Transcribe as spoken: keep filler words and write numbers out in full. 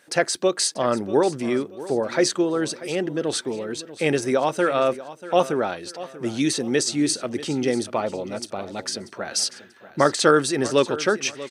textbooks on worldview for high schoolers and middle schoolers, and is the author of Authorized, The Use and Misuse of the King James Bible, and that's by Lexham Press. Mark serves in his local church